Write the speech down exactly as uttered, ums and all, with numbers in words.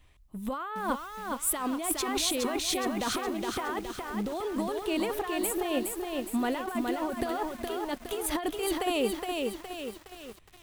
वा, सामन्याच्या शेवटच्या दहा मिनिटात दोन गोल केले फ्रान्सने. मला वाटलं होतं की नक्कीच हरतील ते.